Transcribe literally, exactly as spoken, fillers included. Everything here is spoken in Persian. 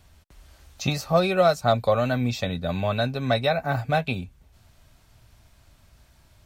چیزهایی را از همکارانم میشنیدم مانند مگر احمقی؟